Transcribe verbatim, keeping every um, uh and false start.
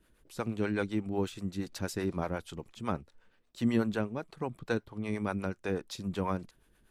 협상 전략이 무엇인지 자세히 말할 순 없지만 김 위원장과 트럼프 대통령이 만날 때 진정한